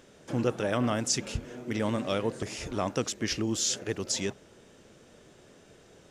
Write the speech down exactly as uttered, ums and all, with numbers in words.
hundertdreiundneunzig Millionen Euro durch Landtagsbeschluss reduziert.